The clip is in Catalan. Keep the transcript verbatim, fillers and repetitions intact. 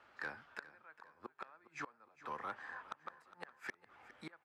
que també recordo que l'avi Joan de la Torre em va ensenyar a fer i a